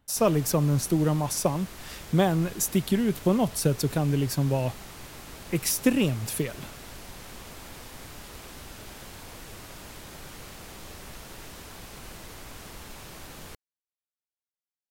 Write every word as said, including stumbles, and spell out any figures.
liksom den stora massan. Men sticker ut på något sätt så kan det liksom vara extremt fel.